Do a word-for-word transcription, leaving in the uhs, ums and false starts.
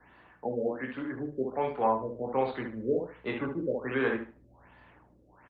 On va plutôt juste se prendre pour un réconfort, ce que je disais, et surtout pour priver la vie.